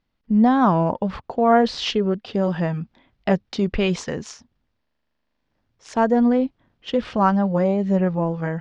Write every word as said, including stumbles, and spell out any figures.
Now, of course, she would kill him at two paces. Suddenly, she flung away the revolver.